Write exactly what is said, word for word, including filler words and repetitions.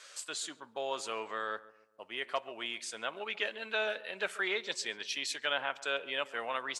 The Super Bowl is over. It'll be a couple weeks, and then we'll be getting into into free agency, and the Chiefs are going to have to, you know, if they want to re